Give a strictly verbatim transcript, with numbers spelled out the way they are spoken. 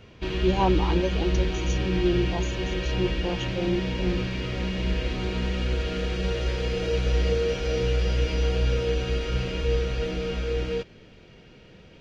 Die haben alles an Textilien, was sie sich nur vorstellen können.